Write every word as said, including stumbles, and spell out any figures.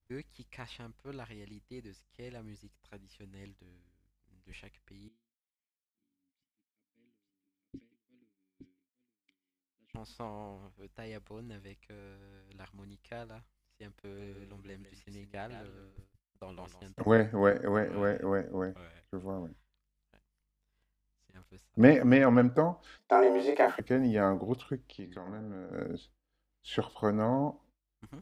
eux qui cachent un peu la réalité de ce qu'est la musique traditionnelle de, de chaque pays. La chanson euh, Tayabonne avec euh, l'harmonica, là, c'est un peu l'emblème du Sénégal euh, dans l'ancien temps. Ouais, ouais, ouais, ouais, Ouais, ouais, ouais. ouais, Je vois, ouais. c'est un peu ça. Mais, mais en même temps, dans les musiques africaines, il y a un gros truc qui est quand même euh, surprenant. Mhm.